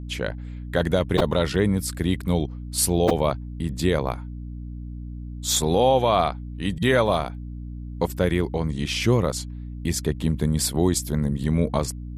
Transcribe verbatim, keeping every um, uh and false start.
когда Преображенец крикнул «Слово и дело». «Слово и дело!» — повторил он еще раз и с каким-то несвойственным ему озлоблением